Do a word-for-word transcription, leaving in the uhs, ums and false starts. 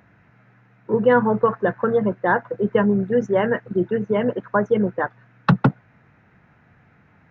Auguin remporte la première étape et termine deuxième des deuxième et troisième étapes.